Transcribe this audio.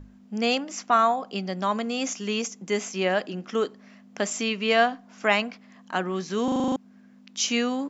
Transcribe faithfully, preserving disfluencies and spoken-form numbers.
names found in the nominees' list this year include Percival Frank Aroozoo, Chew